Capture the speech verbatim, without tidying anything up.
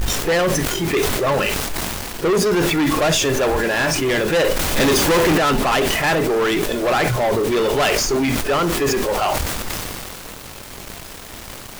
fail to keep it going? Those are the three questions that we're going to ask you here in a bit, and it's broken down by category in what I call the Wheel of Life. So we've done physical health.